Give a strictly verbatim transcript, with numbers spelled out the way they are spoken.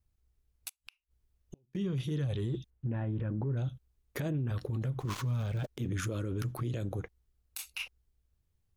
Opiyo Hillary nayiragura kandi nakunda kujwara ebijwaro birukwiragura.